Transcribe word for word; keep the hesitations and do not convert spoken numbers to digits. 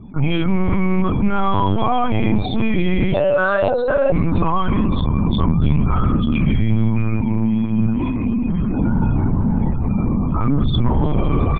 Now I see signs something has changed. And the snow